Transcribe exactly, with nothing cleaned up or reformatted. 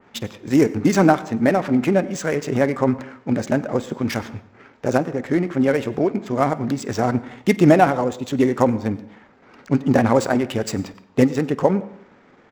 Siehe, in dieser Nacht sind Männer von den Kindern Israels hierher gekommen, um das Land auszukundschaften. Da sandte der König von Jericho Boten zu Rahab und ließ ihr sagen, gib die Männer heraus, die zu dir gekommen sind und in dein Haus eingekehrt sind. Denn sie sind gekommen,